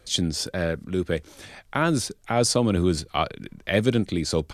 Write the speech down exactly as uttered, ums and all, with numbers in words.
questions, uh, Lupe. As as someone who is uh, evidently so